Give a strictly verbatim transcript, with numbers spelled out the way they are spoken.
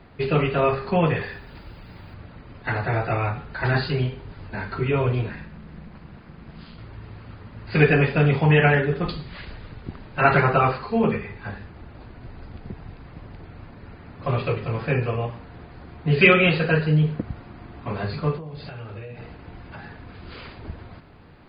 人々は不幸です。あなた方は悲しみ、泣くようになる。すべての人に褒められるとき、あなた方は不幸である。この人々の先祖も偽預言者たちに同じことをしたの